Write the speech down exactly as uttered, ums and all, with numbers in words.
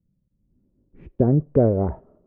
Stänkerä